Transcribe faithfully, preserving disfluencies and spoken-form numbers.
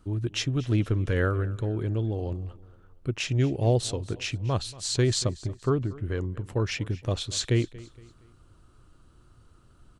that she would leave him there and go in alone, but she knew also that she must say something further to him before she could thus escape.